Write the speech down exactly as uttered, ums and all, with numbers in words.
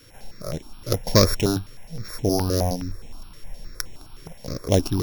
a, a cluster for, um, uh, like you